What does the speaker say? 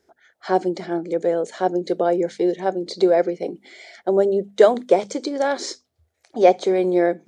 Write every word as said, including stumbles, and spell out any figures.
having to handle your bills, having to buy your food, having to do everything. And when you don't get to do that, yet you're in your